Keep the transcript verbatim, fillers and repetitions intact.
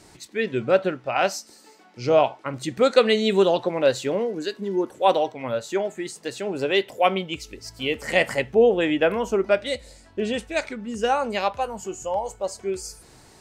X P de Battle Pass. Genre, un petit peu comme les niveaux de recommandation. Vous êtes niveau trois de recommandation. Félicitations, vous avez trois mille d'X P. Ce qui est très très pauvre, évidemment, sur le papier. Et j'espère que Blizzard n'ira pas dans ce sens. Parce que